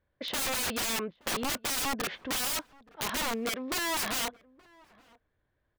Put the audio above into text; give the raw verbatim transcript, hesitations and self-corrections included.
शालायां छायां दृष्ट्वा अहं निर्वाणः